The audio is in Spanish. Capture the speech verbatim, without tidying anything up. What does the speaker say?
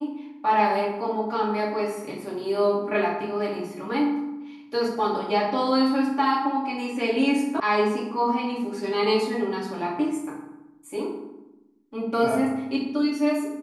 para ver cómo cambia pues el sonido relativo del instrumento. Entonces, cuando ya todo eso está como que dice listo, ahí sí cogen y fusionan eso en una sola pista, ¿sí? Entonces, claro. Y tú dices,